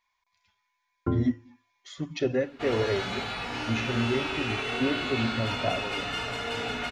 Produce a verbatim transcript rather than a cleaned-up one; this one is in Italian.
Gli succedette Aurelio, discendente di Pietro di Cantabria.